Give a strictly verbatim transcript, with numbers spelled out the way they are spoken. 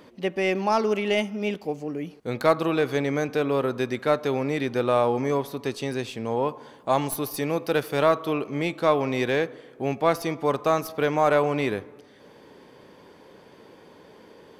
de pe malurile Milcovului. În cadrul evenimentelor dedicate unirii de la o mie opt sute cincizeci și nouă, am susținut referatul Mica Unire, un pas important spre Marea Unire.